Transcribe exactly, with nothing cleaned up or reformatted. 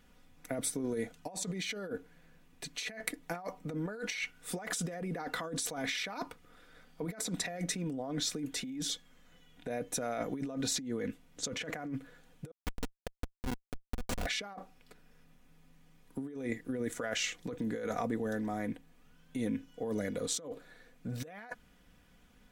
Absolutely. Also be sure to check out the merch, flexdaddy.card slash shop. We got some tag team long sleeve tees that uh, we'd love to see you in. So check out the shop. Really, really fresh. Looking good. I'll be wearing mine in Orlando. So that